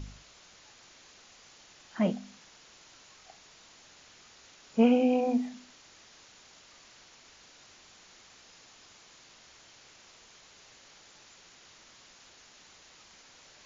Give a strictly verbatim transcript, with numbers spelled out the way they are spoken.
はい。ええ。